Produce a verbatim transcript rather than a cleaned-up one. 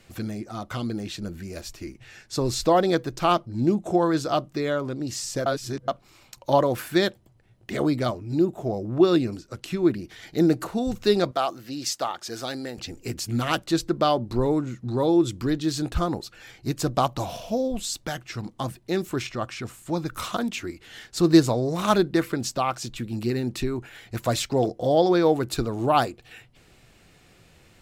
uh, combination of V S T. So starting at the top, Nucor is up there. Let me set it up. Auto Fit. There we go. Nucor, Williams, Acuity. And the cool thing about these stocks, as I mentioned, it's not just about bro- roads, bridges, and tunnels. It's about the whole spectrum of infrastructure for the country. So there's a lot of different stocks that you can get into. If I scroll all the way over to the right,